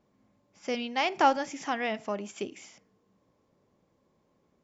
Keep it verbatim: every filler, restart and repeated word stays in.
seventy nine thousand six hundred and forty six